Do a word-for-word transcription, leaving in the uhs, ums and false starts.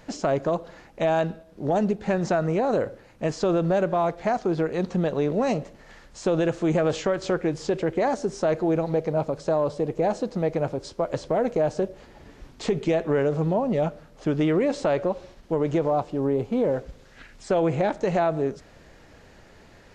cycle, and one depends on the other. And so the metabolic pathways are intimately linked, so that if we have a short-circuited citric acid cycle, we don't make enough oxaloacetic acid to make enough aspartic acid to get rid of ammonia through the urea cycle, where we give off urea here. So we have to have this